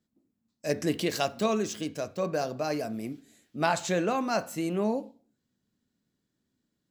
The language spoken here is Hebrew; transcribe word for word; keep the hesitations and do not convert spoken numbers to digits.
את לקיחתו לשחיטתו בארבעה ימים, מה שלא מצינו